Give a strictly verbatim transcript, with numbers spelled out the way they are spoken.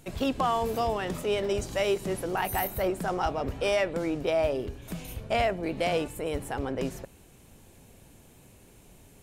Keep on going, seeing these faces, and like I say, some of them every day, every day seeing some of these faces.